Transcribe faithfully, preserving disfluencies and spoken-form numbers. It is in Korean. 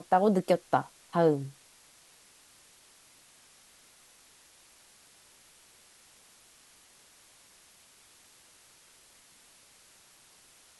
다고 느꼈다. 다음.